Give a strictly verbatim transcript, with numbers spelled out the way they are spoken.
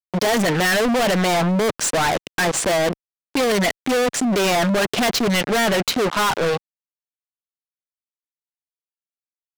"Doesn't matter what a man looks like," I said, feeling that Felix and Dan were catching it rather too hotly.